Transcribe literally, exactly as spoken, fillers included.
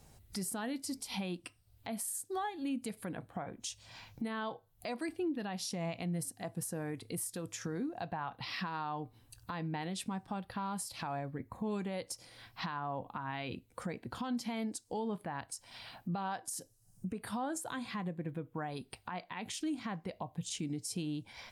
decided to take a slightly different approach. Now, everything that I share in this episode is still true about how I manage my podcast, how I record it, how I create the content, all of that. But because I had a bit of a break, I actually had the opportunity